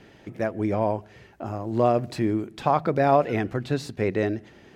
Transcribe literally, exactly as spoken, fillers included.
that we all uh, love to talk about and participate in.